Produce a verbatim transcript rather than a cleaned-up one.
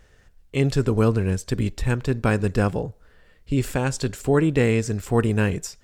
into the wilderness to be tempted by the devil. He fasted forty days and forty nights,